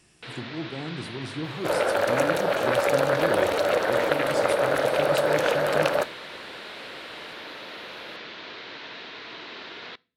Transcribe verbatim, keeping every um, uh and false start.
The War Band, as well as your hosts, Justin and Lily. Make sure to subscribe to Focus Watch.